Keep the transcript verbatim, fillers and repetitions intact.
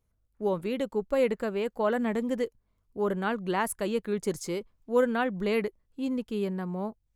உன் வீடு குப்பை எடுக்கவே கொலை நடுங்குது. ஒரு நாள் கிளாஸ் கைய கிழிச்சிருச்சு, ஒரு நாள் பிளேடு, இன்னிக்கு என்னமோ.